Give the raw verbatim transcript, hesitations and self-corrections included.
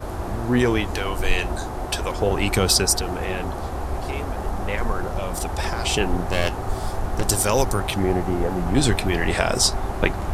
really dove in to the whole ecosystem and became enamored of the passion that the developer community and the user community has. Like,